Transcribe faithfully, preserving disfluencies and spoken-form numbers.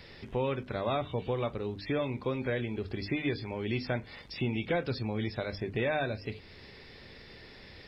Por trabajo, por la producción, contra el industricidio, se movilizan sindicatos, se moviliza la C T A, la C G T.